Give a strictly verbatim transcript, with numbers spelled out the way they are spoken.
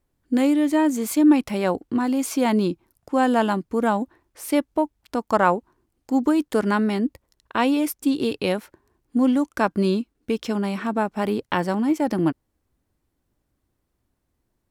नैरोजा जिसे मायथाइयाव मालयेशियानि कुआलालामपुरआव सेपक टकराव गुबै टुर्नामेन्ट आईएसटीएएफ मुलुग कापनि बेखेवनाय हाबाफारि आजावनाय जादोंमोन।